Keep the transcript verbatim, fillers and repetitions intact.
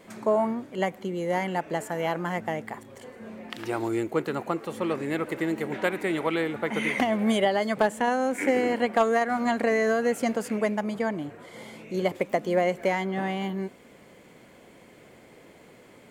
con la actividad en la Plaza de Armas de acá de Castro. Ya, muy bien. Cuéntenos, ¿cuántos son los dineros que tienen que juntar este año? ¿Cuál es el expectativa? Mira, el año pasado se recaudaron alrededor de ciento cincuenta millones y la expectativa de este año es